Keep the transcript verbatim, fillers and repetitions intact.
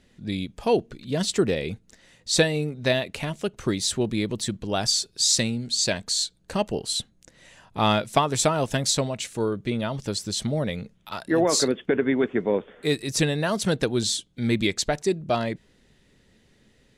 the Pope yesterday saying that Catholic priests will be able to bless same-sex couples. Uh, Father Seil, thanks so much for being on with us this morning. Uh, You're welcome. It's good to be with you both. It, it's an announcement that was maybe expected by